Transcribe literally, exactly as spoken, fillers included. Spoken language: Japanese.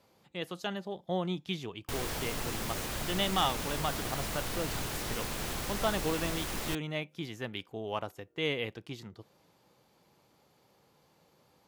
えー、そちらの方に記事を移行しております。でね、まあ、これ、まあ、ちょっと話されてたんですけど、本当はね、ゴールデンウィーク中にね、記事全部移行を終わらせて、えっと、記事のと